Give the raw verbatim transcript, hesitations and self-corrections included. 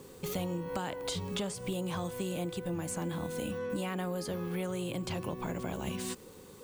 thing but just being healthy and keeping my son healthy. Yana was a really integral part of our life.